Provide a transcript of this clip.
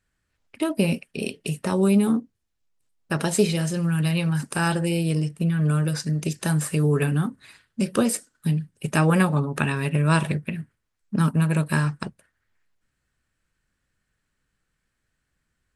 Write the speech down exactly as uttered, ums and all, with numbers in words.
Creo que eh, está bueno, capaz si llegas en un horario más tarde y el destino no lo sentís tan seguro, ¿no? Después, bueno, está bueno como para ver el barrio, pero no, no creo que haga falta.